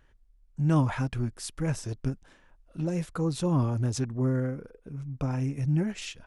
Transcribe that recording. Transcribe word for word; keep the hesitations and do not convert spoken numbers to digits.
know how to express it, but life goes on, as it were, by inertia.